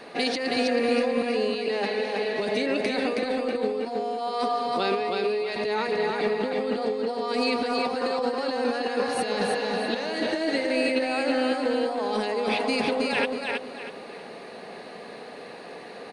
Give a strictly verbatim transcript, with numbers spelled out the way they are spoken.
وتلك حدود الله ومن يتعد حدود الله فقد ظلم نفسه لا تدري لعل الله يحدث بعد